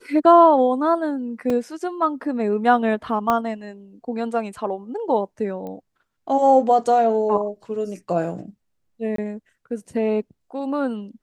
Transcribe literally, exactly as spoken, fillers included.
제가 원하는 그 수준만큼의 음향을 담아내는 공연장이 잘 없는 것 같아요. 어, 아, 맞아요. 그러니까요. 네. 그래서 제 꿈은